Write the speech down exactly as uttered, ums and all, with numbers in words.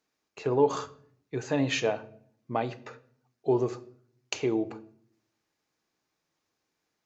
Culhwch, Ewthanesia, Maip, Wddf, Ciwb.